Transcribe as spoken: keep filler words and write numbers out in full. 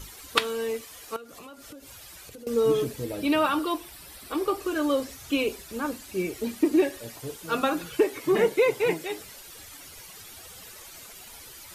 fun. I'm, I'm gonna put, put a little. You, like you know, what, I'm gonna I'm gonna put a little skit, not a skit. A I'm about to put a clip.